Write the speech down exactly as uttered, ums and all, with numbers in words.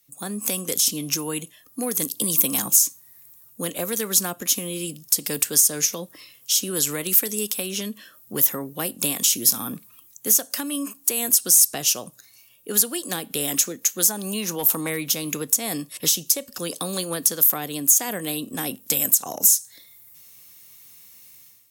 one thing that she enjoyed more than anything else. Whenever there was an opportunity to go to a social, she was ready for the occasion with her white dance shoes on. This upcoming dance was special. It was a weeknight dance, which was unusual for Mary Jane to attend, as she typically only went to the Friday and Saturday night dance halls.